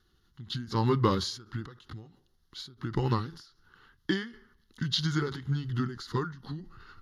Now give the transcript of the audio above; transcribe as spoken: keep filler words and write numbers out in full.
Donc il était en mode, bah si ça te plaît pas, quitte-moi. Si ça te plaît pas, on arrête. Et utiliser la technique de l'ex-folle, du coup,